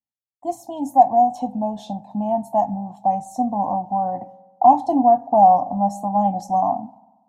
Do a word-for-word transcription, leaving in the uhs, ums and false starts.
This means that relative motion commands that move by a symbol or word often work well unless the line is long.